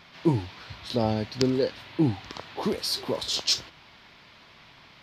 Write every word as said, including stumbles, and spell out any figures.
Ooh, slide to the left. Ooh, crisscross.